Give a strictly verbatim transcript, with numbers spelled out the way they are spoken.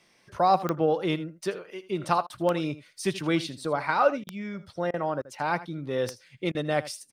profitable in to, in top twenty situations. So how do you plan on attacking this in the next